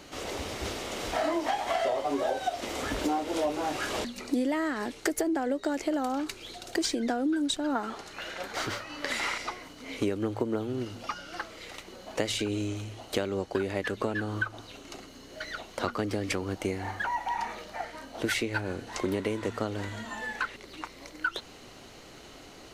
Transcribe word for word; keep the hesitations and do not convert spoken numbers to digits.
Gì là cứ chân đầu lúc co thế lo cứ xỉn đầu ấm lưng sao à hiểm lắm cũng lắm ta chỉ cho lùa quỳ hai đứa con nó thọ con dân trồng hạt tiền lúc xí hở của nhà đến tới con là